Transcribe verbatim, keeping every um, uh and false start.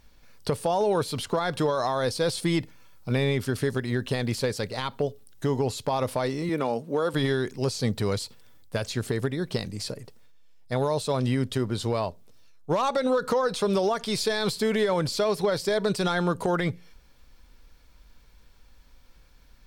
to follow or subscribe to our R S S feed on any of your favorite ear candy sites like Apple, Google, Spotify, you know, wherever you're listening to us, that's your favorite ear candy site. And we're also on YouTube as well. Robin records from the Lucky Sam studio in Southwest Edmonton. I'm recording